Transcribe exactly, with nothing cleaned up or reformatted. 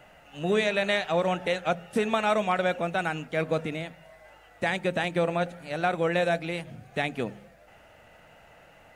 ಮೂವಿಯಲ್ಲೇ ಅವರು ಒಂದು ಟೆ ಹತ್ತು ಸಿನಿಮಾನಾರು ಮಾಡಬೇಕು ಅಂತ ನಾನು ಕೇಳ್ಕೊತೀನಿ. Thank you thank you very much. ಎಲ್ಲರಿಗೂ ಒಳ್ಳೇದಾಗಲಿ. Thank you.